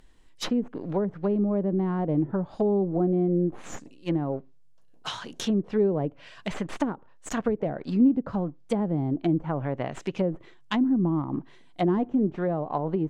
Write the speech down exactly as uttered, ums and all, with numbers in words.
she's worth way more than that. And her whole woman's, you know, oh, it came through. Like, I said, stop, stop right there. You need to call Devin and tell her this, because I'm her mom and I can drill all these